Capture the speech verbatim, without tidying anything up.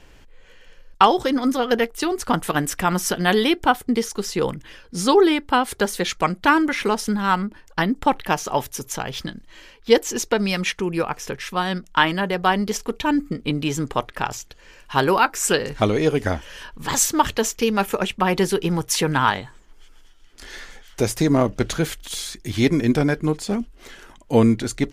Auch in unserer Redaktionskonferenz kam es zu einer lebhaften Diskussion. So lebhaft, dass wir spontan beschlossen haben, einen Podcast aufzuzeichnen. Jetzt ist bei mir im Studio Axel Schwalm, einer der beiden Diskutanten in diesem Podcast. Hallo Axel. Hallo Erika. Was macht das Thema für euch beide so emotional? Das Thema betrifft jeden Internetnutzer. Und es gibt